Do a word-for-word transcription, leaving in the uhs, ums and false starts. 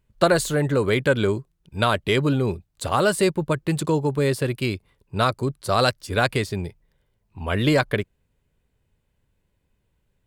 కొత్త రెస్టారెంట్లో వెయిటర్లు నా టేబుల్ను చాలా సేపు పట్టించుకోకపోయేసరికి నాకు చాలా చిరాకేసింది. మళ్ళీ అక్కడి